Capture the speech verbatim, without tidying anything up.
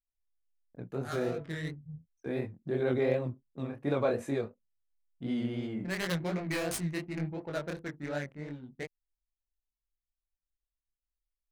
Ah, Entonces, ok. sí, yo creo que es un, un estilo parecido. Y Mira que acá en Colombia sí se tiene un poco la perspectiva de que el